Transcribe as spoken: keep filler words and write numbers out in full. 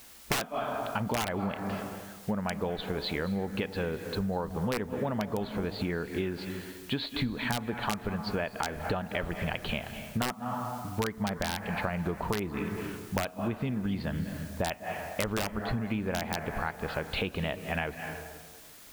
But I'm glad I went. One of my goals for this year, and we'll get to, to more of them later, but one of my goals for this year is just to have the confidence that I've done everything I can. Not break my back and try and go crazy, but within reason, that every opportunity that I had to practice, I've taken it, and I've